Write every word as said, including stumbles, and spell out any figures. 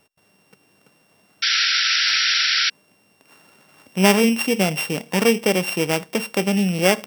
La reincidència o reiteració d'actes que han iniciat